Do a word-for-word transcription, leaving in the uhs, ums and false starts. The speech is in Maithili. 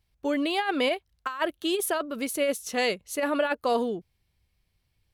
पूर्णियामे आर की सब विशेष छै से हमरा कहू।